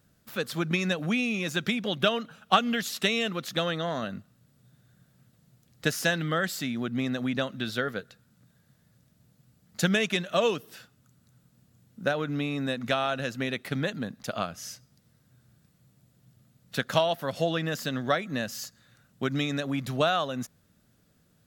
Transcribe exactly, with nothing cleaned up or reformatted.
Prophets would mean that we as a people don't understand what's going on. To send mercy would mean that we don't deserve it. To make an oath, that would mean that God has made a commitment to us. To call for holiness and rightness would mean that we dwell in